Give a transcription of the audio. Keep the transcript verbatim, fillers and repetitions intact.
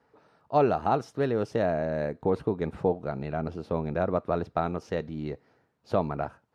aller helst vil jeg jo se Kolskogen foran i denne sesongen. Det hadde vært veldig spennende å se de sammen der.